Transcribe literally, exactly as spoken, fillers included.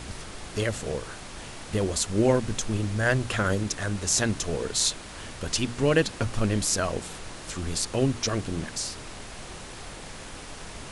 Therefore, there was war between mankind and the centaurs, but he brought it upon himself through his own drunkenness.